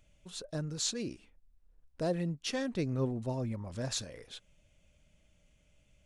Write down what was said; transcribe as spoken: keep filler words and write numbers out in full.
and the sea, that enchanting little volume of essays.